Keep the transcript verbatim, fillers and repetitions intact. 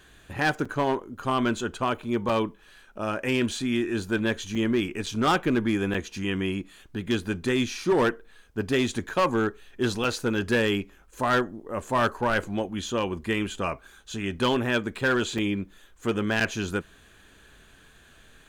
Half the com- comments are talking about uh, A M C is the next G M E. It's not going to be the next G M E because the days short, the days to cover is less than a day, far a far cry from what we saw with GameStop. So you don't have the kerosene for the matches that